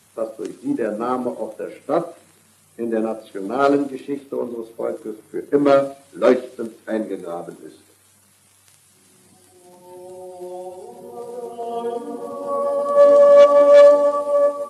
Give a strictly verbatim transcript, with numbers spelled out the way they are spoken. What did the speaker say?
dass durch sie der Name auch der Stadt in der nationalen Geschichte unseres Volkes für immer leuchtend eingegraben ist.